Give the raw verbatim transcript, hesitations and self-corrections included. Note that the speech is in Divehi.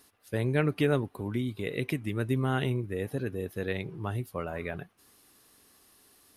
ފެންގަނޑު ކިލަން ކުޑީގެ އެކި ދިމަދިމާއިން ދޭތެރެ ދޭތެރެއިން މަހި ފޮޅައިގަނެ